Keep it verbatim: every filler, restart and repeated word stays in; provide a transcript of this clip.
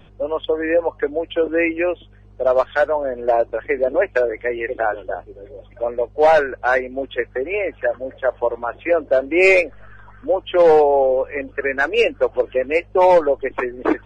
no nos olvidemos que muchos de ellos trabajaron en la tragedia nuestra de Calle Salta, con lo cual hay mucha experiencia, mucha formación también, mucho entrenamiento, porque en esto lo que se necesita